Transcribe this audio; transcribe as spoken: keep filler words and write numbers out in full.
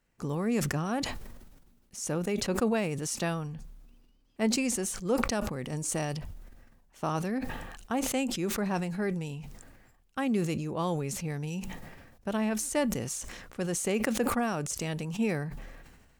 Glory of God? So they took away the stone. And Jesus looked upward and said, Father, I thank you for having heard me. I knew that you always hear me, but I have said this for the sake of the crowd standing here,